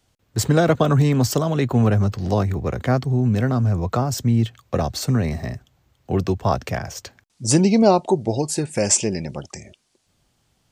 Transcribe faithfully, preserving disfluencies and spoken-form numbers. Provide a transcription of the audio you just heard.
بسم اللہ الرحمن الرحیم، السلام علیکم ورحمۃ اللہ وبرکاتہ۔ میرا نام ہے وقاص میر اور آپ سن رہے ہیں اردو پوڈ کاسٹ۔ زندگی میں آپ کو بہت سے فیصلے لینے پڑتے ہیں،